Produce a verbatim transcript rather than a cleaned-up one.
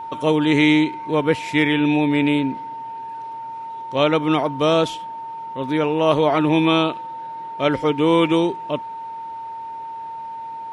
قوله وبشر المؤمنين. قال ابن عباس رضي الله عنهما: الحدود